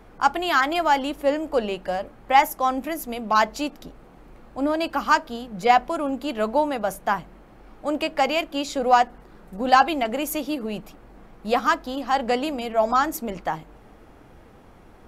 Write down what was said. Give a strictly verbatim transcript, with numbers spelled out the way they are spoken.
अपनी आने वाली फिल्म को लेकर प्रेस कॉन्फ्रेंस में बातचीत की। उन्होंने कहा कि जयपुर उनकी रगों में बसता है। उनके करियर की शुरुआत गुलाबी नगरी से ही हुई थी। यहाँ की हर गली में रोमांस मिलता है।